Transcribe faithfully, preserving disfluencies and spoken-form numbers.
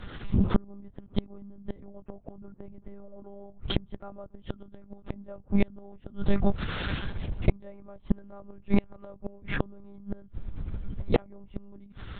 불고기를 띄고 있는데 요것도 고들빼기대용으로 김치 담아 드셔도 되고 된장국에 넣으셔도 되고 굉장히 맛있는 나물 중에 하나고 효능이 있는 약용식물이